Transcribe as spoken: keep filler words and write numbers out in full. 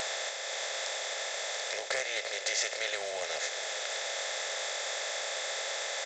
Ну, каретный десять миллионов.